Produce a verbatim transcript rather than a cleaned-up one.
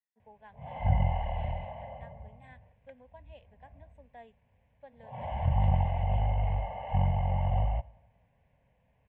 Cố gắng thăng đẳng với Nga với mối quan hệ với các nước phương Tây, phần lớn các nước